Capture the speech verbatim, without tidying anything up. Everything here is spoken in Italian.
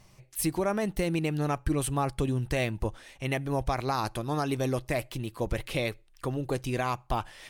Sicuramente Eminem non ha più lo smalto di un tempo, e ne abbiamo parlato, non a livello tecnico, perché comunque ti rappa